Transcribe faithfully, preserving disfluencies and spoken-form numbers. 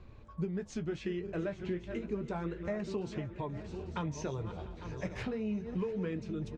The Mitsubishi electric EcoDan air source heat pump and cylinder. A clean, low maintenance